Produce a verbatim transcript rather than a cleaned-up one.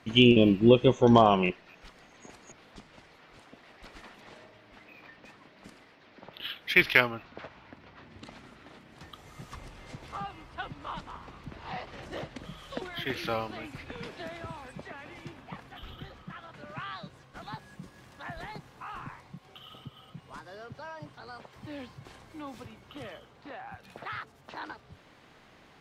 Again, looking for mommy. She's coming. Come to mama. She saw me. There's nobody there, Dad. Stop, Thomas.